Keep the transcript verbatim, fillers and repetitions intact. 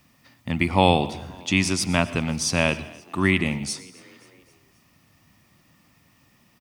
And behold, Jesus met them and said, "Greetings."